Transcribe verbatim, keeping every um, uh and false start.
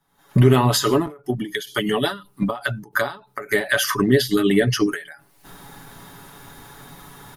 Durant la Segona República Espanyola va advocar perquè es formés l'Aliança Obrera.